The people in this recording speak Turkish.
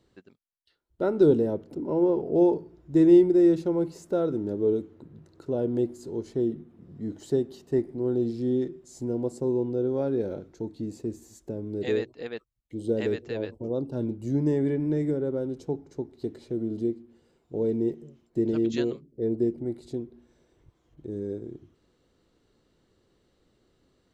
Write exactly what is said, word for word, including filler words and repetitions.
dedim. Ben de öyle yaptım ama o deneyimi de yaşamak isterdim ya, böyle Climax, o şey, yüksek teknoloji sinema salonları var ya, çok iyi ses sistemleri, Evet, evet, güzel evet, ekran evet. falan. Hani Dune evrenine göre bence çok çok yakışabilecek o eni Tabii deneyimi canım. elde etmek için e,